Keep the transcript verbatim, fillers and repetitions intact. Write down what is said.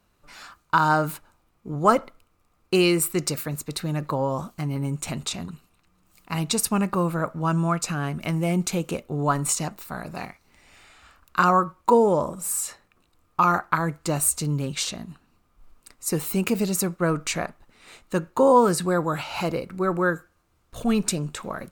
of what is the difference between a goal and an intention. And I just want to go over it one more time and then take it one step further. Our goals are our destination. So think of it as a road trip. The goal is where we're headed, where we're pointing toward.